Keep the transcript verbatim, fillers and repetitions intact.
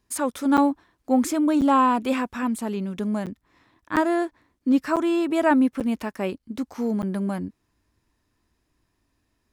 सावथुनाव गंसे मैला देहा फाहामसालि नुदोंमोन आरो निखावरि बेरामिफोरनि थाखाय दुखु मोनदोंमोन।